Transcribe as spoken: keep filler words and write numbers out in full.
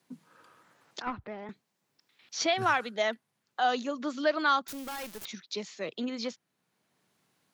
Ah be. Şey var bir de. Yıldızların altındaydı Türkçesi. İngilizcesi